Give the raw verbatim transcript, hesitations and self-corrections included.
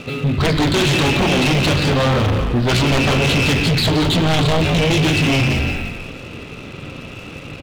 Presque de tête, j'étais encore en zone carcérale. Les agents d'intervention tactique sont retirés en zone immédiatement.